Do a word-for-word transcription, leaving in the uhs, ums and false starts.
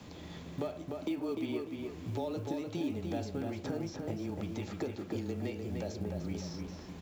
But, but it will be, be volatility in investment returns, and it will be difficult to eliminate investment risk.